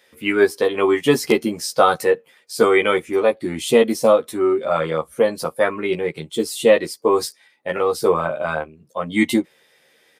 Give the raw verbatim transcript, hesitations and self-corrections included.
viewers that, you know, we're just getting started. So, you know, if you like to share this out to uh, your friends or family, you know, you can just share this post, and also uh, um, on YouTube.